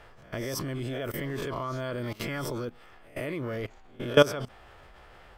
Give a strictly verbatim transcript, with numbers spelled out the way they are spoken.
I guess maybe he got a fingertip on that and it canceled it. Anyway, he does have